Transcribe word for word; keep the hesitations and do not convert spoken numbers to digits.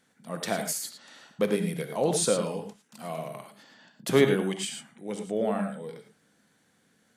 our text, but they need it. Also, uh, Twitter, which was born